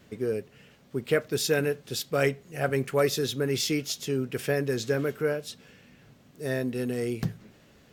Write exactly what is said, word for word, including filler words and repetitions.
Good. We kept the Senate despite having twice as many seats to defend as Democrats. And in a